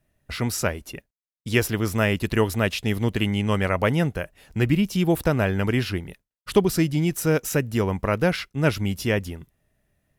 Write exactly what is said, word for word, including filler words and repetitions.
на нашем сайте. Если вы знаете трехзначный внутренний номер абонента, наберите его в тональном режиме. Чтобы соединиться с отделом продаж, нажмите один.